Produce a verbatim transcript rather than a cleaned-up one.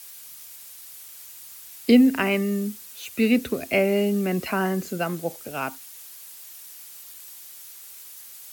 in einen spirituellen, mentalen Zusammenbruch geraten.